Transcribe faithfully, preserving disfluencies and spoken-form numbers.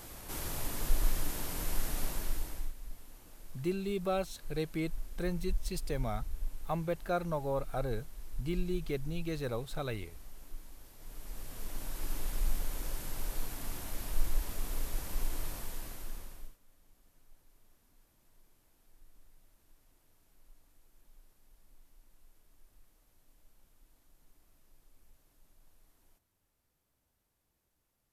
दिल्ली बास rapid transit सिस्टेमआ आम्बेदकार नगर आरो दिल्ली गेटनि गेजेराव सालायो।